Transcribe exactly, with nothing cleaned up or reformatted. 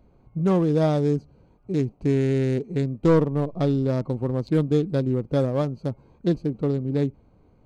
novedades este, en torno a la conformación de La Libertad Avanza, el sector de Milei